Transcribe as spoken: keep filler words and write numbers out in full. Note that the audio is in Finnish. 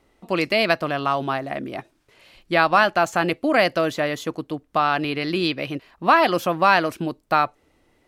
Pulit eivät ole laumaeläimiä. Ja vaeltaessaan ne puree toisiaan, jos joku tuppaa niiden liiveihin. Vaellus on vaellus, mutta